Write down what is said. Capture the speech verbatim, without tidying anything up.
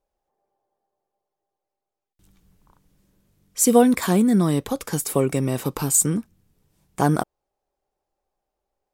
Sie wollen keine neue Podcast-Folge mehr verpassen? Dann